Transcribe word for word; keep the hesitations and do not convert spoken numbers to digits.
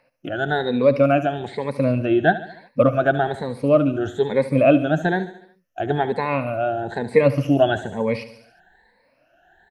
يعني انا دلوقتي لو انا عايز اعمل مشروع مثلا زي ده، بروح مجمع مثلا صور لرسوم رسم القلب مثلا، اجمع بتاع آه، خمسين الف صوره مثلا او عشرين.